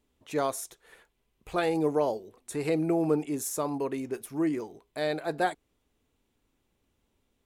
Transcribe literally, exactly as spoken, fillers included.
just playing a role. To him, Norman is somebody that's real. And that